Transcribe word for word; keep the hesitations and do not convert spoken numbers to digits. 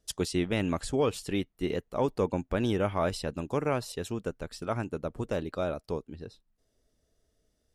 oskusi veenmaks Wall Streeti, et autokompanii rahaasjad on korras ja suudetakse lahendada pudelikaelad tootmises.